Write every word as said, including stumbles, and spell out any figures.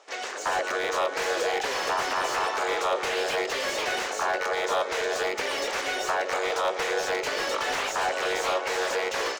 I dream of music. I dream of music. I dream of music. I dream of music. I dream of music.